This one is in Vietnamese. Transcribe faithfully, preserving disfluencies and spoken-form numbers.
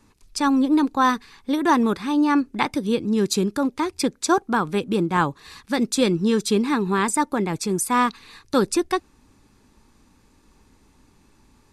Trong những năm qua, Lữ đoàn một hai năm đã thực hiện nhiều chuyến công tác trực chốt bảo vệ biển đảo, vận chuyển nhiều chuyến hàng hóa ra quần đảo Trường Sa, tổ chức các